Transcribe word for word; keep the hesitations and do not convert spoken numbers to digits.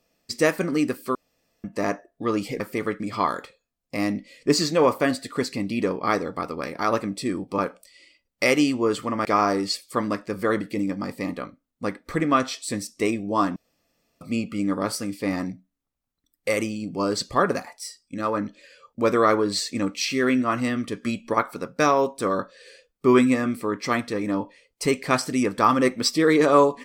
It's definitely the first that really hit my favorite me hard. And this is no offense to Chris Candido either, by the way. I like him too, but Eddie was one of my guys from like the very beginning of my fandom. Like pretty much since day one of me being a wrestling fan, Eddie was a part of that, you know, and whether I was, you know, cheering on him to beat Brock for the belt or booing him for trying to, you know, take custody of Dominic Mysterio,